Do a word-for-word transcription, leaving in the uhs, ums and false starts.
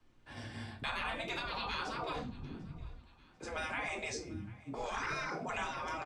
Dan hari ini kita bakal bahas apa? Sebenarnya ini sih, gua udah lama